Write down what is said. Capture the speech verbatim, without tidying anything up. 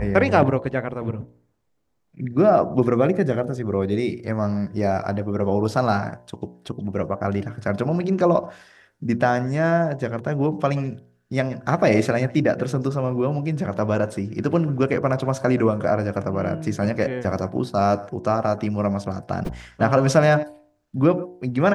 Iya Sering nggak bro. bro ke Jakarta bro? Gue beberapa kali ke Jakarta sih bro. Jadi emang ya ada beberapa urusan lah. Cukup cukup beberapa kali lah ke Jakarta. Cuma mungkin kalau ditanya Jakarta, gue paling yang apa ya istilahnya tidak tersentuh sama gue mungkin Jakarta Barat sih. Itu pun gue kayak pernah cuma sekali doang ke arah Jakarta Barat. Hmm, Sisanya kayak oke. Jakarta Pusat, Utara, Timur, sama Selatan. Nah kalau Oh. misalnya gue gimana